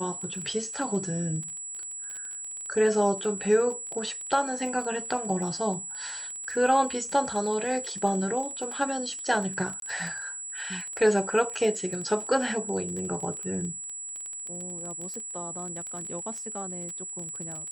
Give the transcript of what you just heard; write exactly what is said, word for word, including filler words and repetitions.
하고 좀 비슷하거든. 그래서 좀 배우고 싶다는 생각을 했던 거라서 그런 비슷한 단어를 기반으로 좀 하면 쉽지 않을까. 그래서 그렇게 지금 접근해 보고 있는 거거든. 오, 야, 멋있다. 난 약간 여가 시간에 조금 그냥